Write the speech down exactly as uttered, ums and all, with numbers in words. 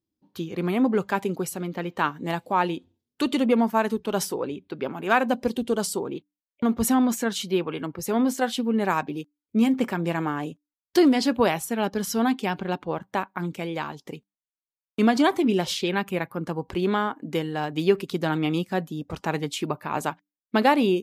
rimaniamo bloccati in questa mentalità nella quale tutti dobbiamo fare tutto da soli, dobbiamo arrivare dappertutto da soli, non possiamo mostrarci deboli, non possiamo mostrarci vulnerabili, niente cambierà mai. Tu invece puoi essere la persona che apre la porta anche agli altri. Immaginatevi la scena che raccontavo prima del, di io che chiedo alla mia amica di portare del cibo a casa. Magari